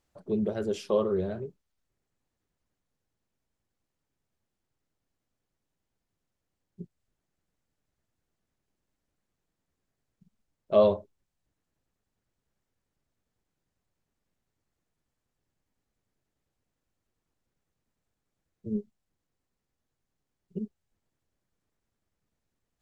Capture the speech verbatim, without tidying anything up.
تكون بهذا الشر يعني. اه. م- م-